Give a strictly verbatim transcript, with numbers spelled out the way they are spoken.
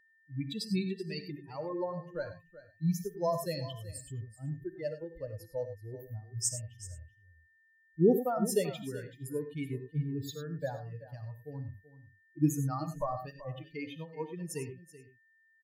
We just needed to make an hour-long trek east of Los Angeles to an unforgettable place called Wolf Mountain Sanctuary. Wolf Mountain Sanctuary is located in the Lucerne Valley of California. It is a nonprofit educational organization